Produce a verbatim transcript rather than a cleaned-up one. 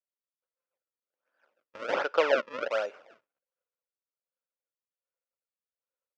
Шоколадный рай.